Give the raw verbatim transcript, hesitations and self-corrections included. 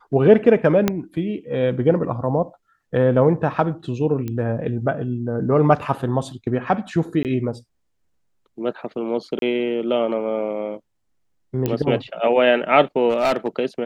وغير كده كمان في آه، بجانب الاهرامات، آه، لو انت حابب تزور ال- الب- ال- اللي هو المتحف المصري الكبير، حابب تشوف فيه ايه مثلا؟ المتحف المصري، لا أنا ما مش ما جو. سمعتش، أو يعني عارفه عارفه كاسم،